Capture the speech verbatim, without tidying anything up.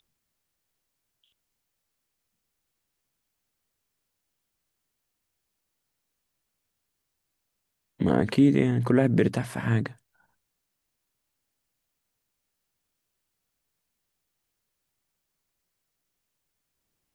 ما اكيد يعني كل واحد بيرتاح في حاجة.